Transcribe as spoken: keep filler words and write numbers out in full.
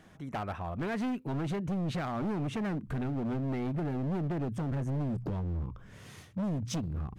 D打的好，没关系，我们先听一下啊，因为我们现在可能我们每一个人面对的状态是逆光啊、逆境啊，